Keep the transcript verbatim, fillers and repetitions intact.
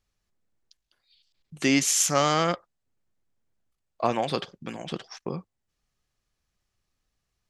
Dessin. Ah non, ça trouve. Non, ça trouve pas.